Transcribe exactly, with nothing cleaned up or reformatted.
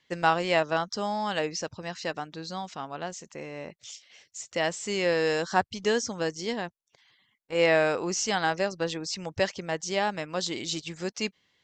s'est mariée à vingt ans, elle a eu sa première fille à vingt-deux ans. Enfin voilà, c'était c'était assez euh, rapidos, on va dire. Et euh, aussi à l'inverse, bah, j'ai aussi mon père qui m'a dit, ah mais moi j'ai j'ai dû voter